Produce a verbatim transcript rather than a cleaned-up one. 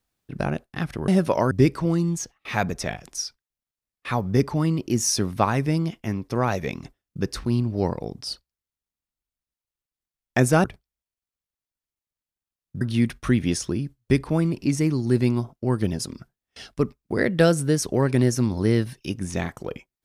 about it afterward. We have our Bitcoin's habitats. How Bitcoin is surviving and thriving between worlds. As I argued previously, Bitcoin is a living organism. But where does this organism live exactly?